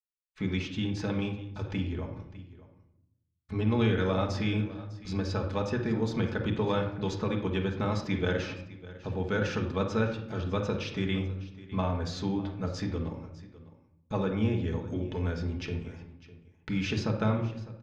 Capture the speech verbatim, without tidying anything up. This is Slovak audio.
Filištíncami a Týrom. V minulej relácii sme sa v dvadsiatej ôsmej kapitole dostali po devätnásty verš a vo veršoch dvadsať až dvadsaťštyri máme súd nad Sidonom. Ale nie je o úplné zničenie. Píše sa tam,